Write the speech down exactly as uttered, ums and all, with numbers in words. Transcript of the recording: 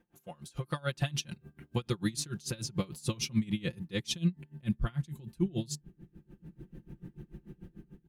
platforms hook our attention, what the research says about social media addiction, and practical tools